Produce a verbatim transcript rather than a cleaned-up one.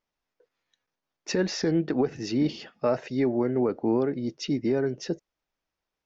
Ttalsen-d wat zik ɣef yiwen wayyur yettidir nettat d tameṭṭut.